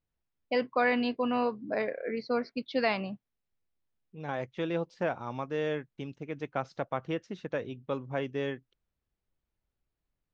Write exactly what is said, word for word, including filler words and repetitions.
Help করেনি, কোনো resource কিচ্ছু দেয়নি? না, অ্যাকচুয়ালি হচ্ছে আমাদের টিম থেকে যে কাজটা পাঠিয়েছি সেটা ইকবাল ভাইদের